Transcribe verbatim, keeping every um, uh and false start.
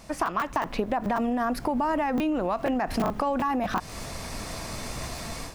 สามารถจัดทริปแบบดำน้ำสกูบ้าไดวิ่งหรือว่าเป็นแบบสโนว์เกิลได้ไหมคะ